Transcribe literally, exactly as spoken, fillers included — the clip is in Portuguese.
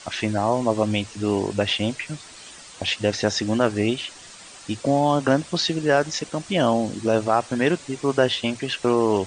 a final novamente do, da Champions. Acho que deve ser a segunda vez. E com a grande possibilidade de ser campeão. E levar o primeiro título da Champions pro,